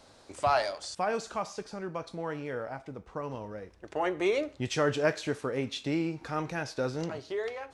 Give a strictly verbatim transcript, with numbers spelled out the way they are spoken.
And Fios. Fios costs six hundred bucks more a year after the promo rate. Your point being? You charge extra for H D. Comcast doesn't. I hear ya.